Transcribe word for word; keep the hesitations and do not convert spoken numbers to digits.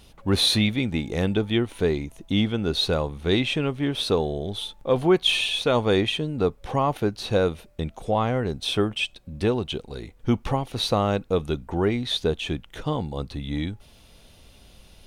receiving the end of your faith, even the salvation of your souls, of which salvation the prophets have inquired and searched diligently, who prophesied of the grace that should come unto you,